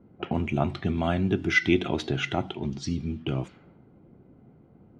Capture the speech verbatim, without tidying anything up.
und Landgemeinde besteht aus der Stadt und sieben Dörfern.